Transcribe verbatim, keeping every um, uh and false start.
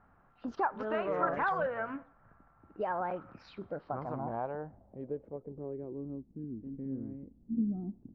He's got really thanks for telling him. Yeah, like super fucking. Doesn't matter. Hey, they fucking probably got low health too. Right. Yeah.